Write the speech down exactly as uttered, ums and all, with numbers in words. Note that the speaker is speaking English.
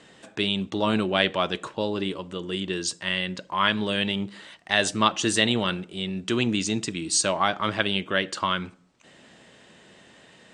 been blown away by the quality of the leaders, and I'm learning as much as anyone in doing these interviews. So I, I'm having a great time